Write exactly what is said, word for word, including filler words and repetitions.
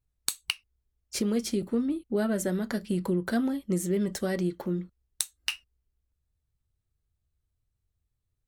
kimwe kikumi wabazamu akakiikuru kamwe niziba emitwaro ikumi.